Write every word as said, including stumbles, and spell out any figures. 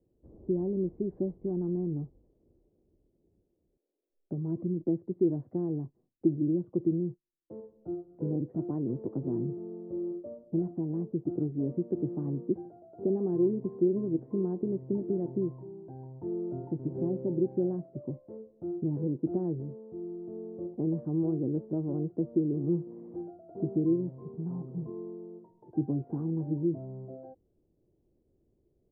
Η άλλη μισή ηφαίστειο αναμένω. Το μάτι μου πέφτει στη δασκάλα, την κυρία Σκοτεινή. Την έριξα πάλι μες στο καζάνι. Ένα σαλάχι έχει προσγειωθεί στο κεφάλι της και ένα μαρούλι της κλείνει το δεξί μάτι λες κι είναι πειρατής. Ξεφυσάει σαν τρίπιο λάστιχο. Με αγρικοιτάζει. Ένα χαμόγελο στραβώνει στα χείλη μου. Ψιθυρίζω συγγνώμη και τη βοηθάω να βγει.